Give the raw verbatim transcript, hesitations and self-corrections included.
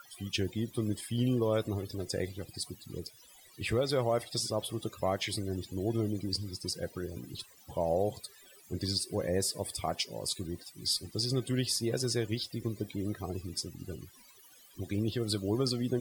Feature gibt, und mit vielen Leuten habe ich dann tatsächlich auch diskutiert. Ich höre sehr häufig, dass das absoluter Quatsch ist und ja nicht notwendig ist und dass das Apple ja nicht braucht und dieses O S auf Touch ausgelegt ist. Und das ist natürlich sehr, sehr, sehr richtig und dagegen kann ich nichts erwidern. Wogegen ich aber sehr wohl was erwidern